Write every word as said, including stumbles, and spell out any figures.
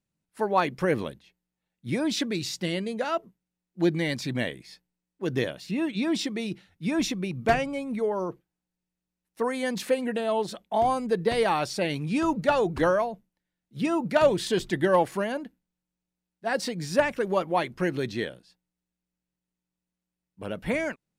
for white privilege. You should be standing up with Nancy Mace with this. You you should be you should be banging your three-inch fingernails on the dais saying, "You go, girl. You go, sister girlfriend." That's exactly what white privilege is. But apparently